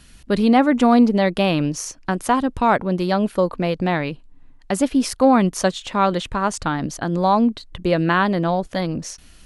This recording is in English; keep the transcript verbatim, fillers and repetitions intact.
But he never joined in their games, and sat apart when the young folk made merry, as if he scorned such childish pastimes, and longed to be a man in all things.